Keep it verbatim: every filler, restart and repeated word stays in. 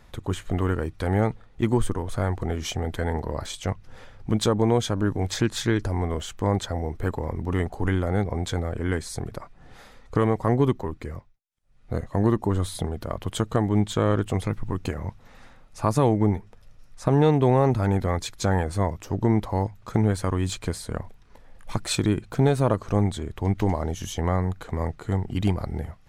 듣고 싶은 노래가 있다면 이곳으로 사연 보내주시면 되는 거 아시죠? 문자번호 샵 일공칠칠, 단문 오십 원, 장문 백 원, 무료인 고릴라는 언제나 열려 있습니다. 그러면 광고 듣고 올게요. 네, 광고 듣고 오셨습니다. 도착한 문자를 좀 살펴볼게요. 사사오구 님, 삼 년 동안 다니던 직장에서 조금 더 큰 회사로 이직했어요. 확실히 큰 회사라 그런지 돈도 많이 주지만 그만큼 일이 많네요.